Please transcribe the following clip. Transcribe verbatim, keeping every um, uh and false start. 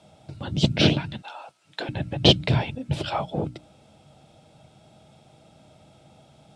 Manchen Schlangenarten können Menschen kein Infrarot.